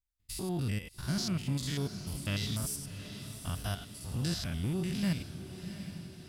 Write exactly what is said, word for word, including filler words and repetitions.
そうで感謝の気持ちを伝えます。また、お弟子さん料理ない。